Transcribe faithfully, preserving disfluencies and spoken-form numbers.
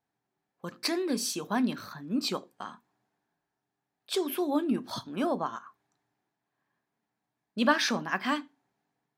我真的喜欢你很久了，就做我女朋友吧。你把手拿开。